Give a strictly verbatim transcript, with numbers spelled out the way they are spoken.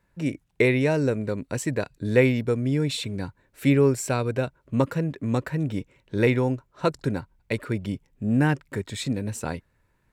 ꯒꯤ ꯑꯦꯔꯤꯌꯥ ꯂꯝꯗꯝ ꯑꯁꯤꯗ ꯂꯩꯔꯤꯕ ꯃꯤꯑꯣꯏꯁꯤꯡꯅ ꯐꯤꯔꯣꯜ ꯁꯥꯕꯗ ꯃꯈꯟ ꯃꯈꯟꯒꯤ ꯂꯩꯔꯣꯡ ꯍꯛꯇꯨꯅ ꯑꯩꯈꯣꯏꯒꯤ ꯅꯥꯠꯀ ꯆꯨꯁꯤꯟꯅꯅ ꯁꯥꯏ꯫